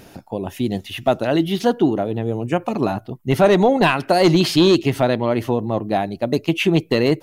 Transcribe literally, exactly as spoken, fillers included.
con la fine anticipata della legislatura, ve ne abbiamo già parlato, ne faremo un'altra e lì sì che faremo la riforma organica. Beh, che ci metterete?